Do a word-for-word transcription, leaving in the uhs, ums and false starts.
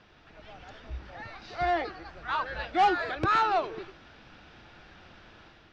¡Eh! ¡Calmado!